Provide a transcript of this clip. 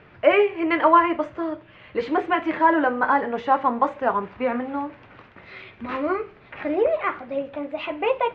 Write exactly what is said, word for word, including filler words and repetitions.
ايه هن اواعي بسطات. ليش ما سمعتي خاله لما قال انه شافها مبسطه وعم تبيع منه؟ ماما خليني اخذ هي الكنزه، حبيتك